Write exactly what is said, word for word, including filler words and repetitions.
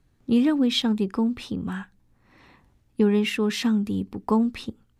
你认为上帝公平吗？有人说上帝不公平，